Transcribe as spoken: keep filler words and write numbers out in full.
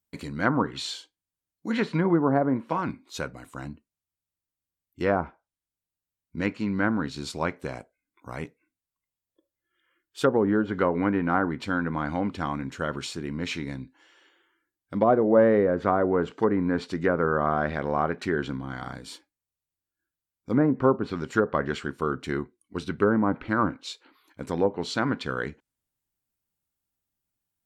Making memories? We just knew we were having fun, said my friend. Yeah, making memories is like that, right? Several years ago, Wendy and I returned to my hometown in Traverse City, Michigan. And by the way, as I was putting this together, I had a lot of tears in my eyes. The main purpose of the trip I just referred to was to bury my parents at the local cemetery